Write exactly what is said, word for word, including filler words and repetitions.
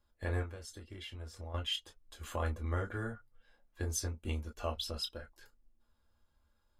An investigation is launched to find the murderer, Vincent being the top suspect.